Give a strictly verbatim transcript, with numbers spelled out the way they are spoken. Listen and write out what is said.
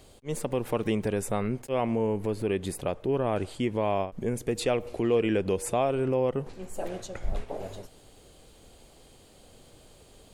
Mi s-a părut foarte interesant. Am văzut registratura, arhiva, în special culorile dosarelor. Înseamnă ceva acest